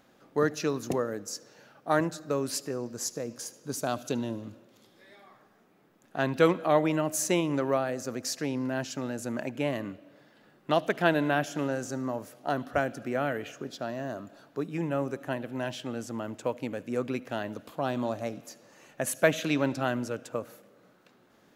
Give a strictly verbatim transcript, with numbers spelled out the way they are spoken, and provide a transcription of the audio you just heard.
Were Chill's words. Aren't those still the stakes this afternoon? And don't, are we not seeing the rise of extreme nationalism again? Not the kind of nationalism of, I'm proud to be Irish, which I am, but you know the kind of nationalism I'm talking about, the ugly kind, the primal hate, especially when times are tough.